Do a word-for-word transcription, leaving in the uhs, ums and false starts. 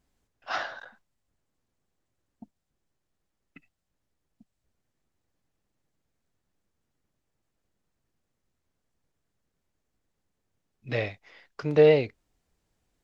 네. 근데